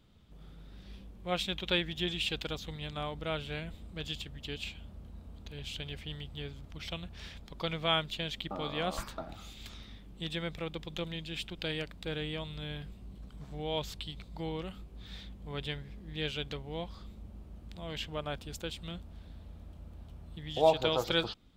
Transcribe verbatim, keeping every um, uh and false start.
Właśnie tutaj widzieliście teraz u mnie na obrazie, będziecie widzieć, to jeszcze nie filmik nie jest wypuszczony. Pokonywałem ciężki podjazd. Jedziemy prawdopodobnie gdzieś tutaj jak te rejony włoskich gór, bo będziemy wjeżdżać do Włoch. No już chyba nawet jesteśmy. I widzicie te ostre...